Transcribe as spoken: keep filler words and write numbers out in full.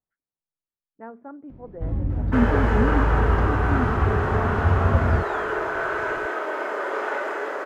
Now, some people did. And some people